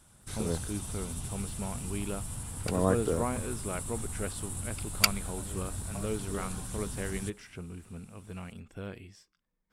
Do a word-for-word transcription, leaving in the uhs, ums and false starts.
Thomas yeah. Cooper and Thomas Martin Wheeler, as well like as that. writers like Robert Dressel, Ethel Kearney Holdsworth, and those around the proletarian literature movement of the nineteen thirties.